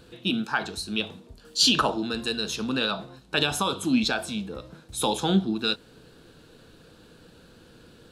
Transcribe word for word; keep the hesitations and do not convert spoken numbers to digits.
硬派九十秒，细口胡门针的全部内容，大家稍微注意一下自己的手冲壶的